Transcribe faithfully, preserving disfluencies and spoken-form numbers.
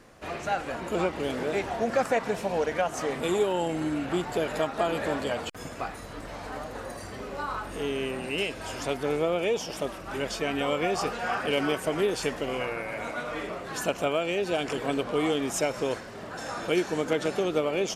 Salve. Cosa prende? Eh, un caffè per favore, grazie. E io un bitter Campari con ghiaccio. Vai. E niente, sono stato a Varese, sono stato diversi anni a Varese e la mia famiglia è sempre stata a Varese, anche quando poi io ho iniziato, poi io come calciatore da Varese